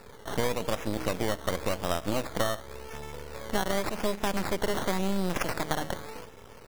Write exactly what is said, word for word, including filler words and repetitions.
de otras iniciativas parecidas a las nuestras. La verdad es que se están nosotros con nuestro escaparate.